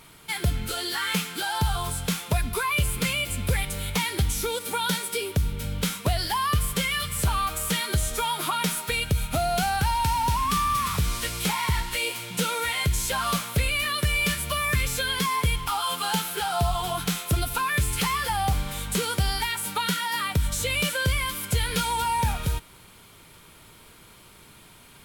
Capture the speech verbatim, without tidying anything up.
And the good light glows, where grace meets grit and the truth runs deep, where love still talks and the strong hearts speak. Oh, the Kathy Durrett Show, feel the inspiration, let it overflow. From the first hello to the last spotlight, she's lifting the world.